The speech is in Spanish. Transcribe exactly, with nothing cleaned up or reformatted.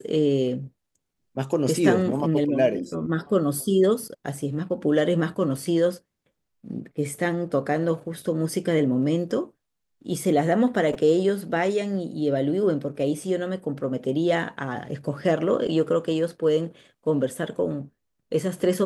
eh, Más que conocidos, están ¿no? Más en el populares. momento más conocidos, así es, más populares, más conocidos, que están tocando justo música del momento y se las damos para que ellos vayan y, y evalúen, porque ahí sí yo no me comprometería a escogerlo. Yo creo que ellos pueden conversar con esas tres